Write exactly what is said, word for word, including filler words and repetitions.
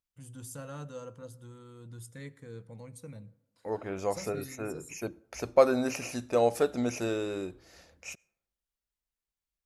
plus de salade à la place de, de steak euh, pendant une semaine. Ok, genre Ça, c'est c'est, c'est, c'est, c'est c'est pas des nécessités en fait, mais c'est